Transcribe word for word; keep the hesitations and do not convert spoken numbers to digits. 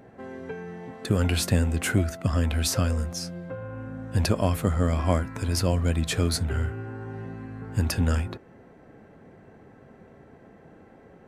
to understand the truth behind her silence, and to offer her a heart that has already chosen her, and tonight,